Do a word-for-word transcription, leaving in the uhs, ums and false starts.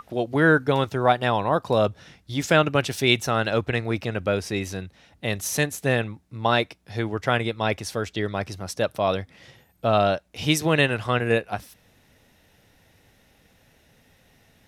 what we're going through right now in our club, you found a bunch of feeds on opening weekend of bow season, and since then, Mike, who we're trying to get Mike his first deer, Mike is my stepfather, uh, he's went in and hunted it. I th-